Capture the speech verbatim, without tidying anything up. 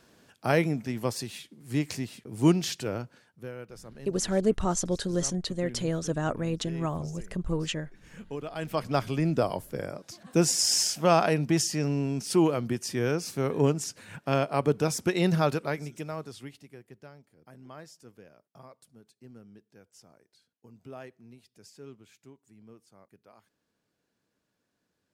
Eigentlich, was ich wirklich wünschte, wäre, dass am Ende It was hardly possible to listen to their tales of outrage and wrong with composure. Oder einfach nach Linda auffährt. Das war ein bisschen zu ambitiös für uns, aber das beinhaltet eigentlich genau das richtige Gedanke. Ein Meisterwerk atmet immer mit der Zeit und bleibt nicht dasselbe Stück wie Mozart gedacht.